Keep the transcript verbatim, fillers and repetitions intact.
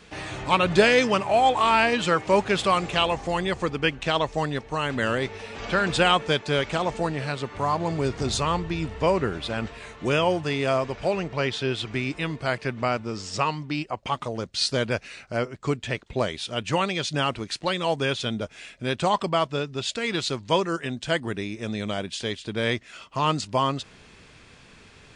On a day when all eyes are focused on California for the big California primary, turns out that uh, California has a problem with the zombie voters, and well, the uh, the polling places be impacted by the zombie apocalypse that uh, uh, could take place. Uh, joining us now to explain all this and uh, and to talk about the the status of voter integrity in the United States today, Hans Von.